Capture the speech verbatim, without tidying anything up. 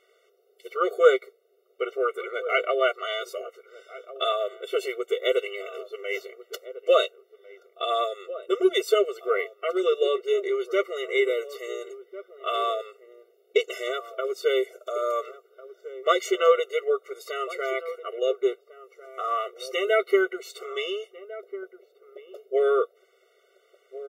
It's real quick, but it's worth it. I, I laughed my ass off, um, especially with the editing in it. It was amazing. But um, the movie itself was great. I really loved it. It was definitely an eight out of ten. Um, eight and a half, I would say. Um, Mike Shinoda did work for the soundtrack. I loved it. Um, standout characters to me were